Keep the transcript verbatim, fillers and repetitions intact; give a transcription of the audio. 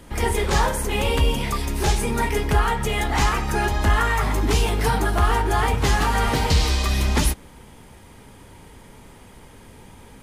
Cause it loves me, flexing like a goddamn acrobat. Me and come a vibe like that.